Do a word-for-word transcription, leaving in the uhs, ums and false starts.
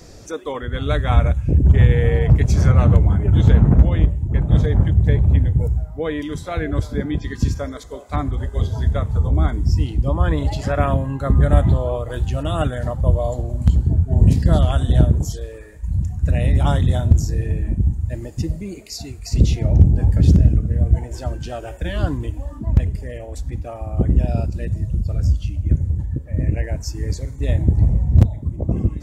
della gara che, che ci sarà domani. Giuseppe, vuoi, che tu sei più tecnico, vuoi illustrare ai nostri amici che ci stanno ascoltando di cosa si tratta domani? Sì, domani ci sarà un campionato regionale, una prova unica, Allianz, tre, Allianz M T B X C O del Castello, che organizziamo già da tre anni e che ospita gli atleti di tutta la Sicilia, eh, ragazzi esordienti.